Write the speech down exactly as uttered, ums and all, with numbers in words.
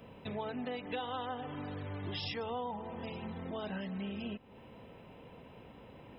One day God will show me what I need.